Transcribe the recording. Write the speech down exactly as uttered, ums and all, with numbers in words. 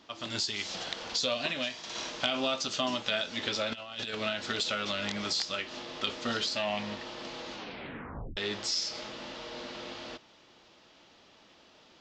off in the sea. So anyway, have lots of fun with that, because I know I did when I first started learning. This is like the first song. It's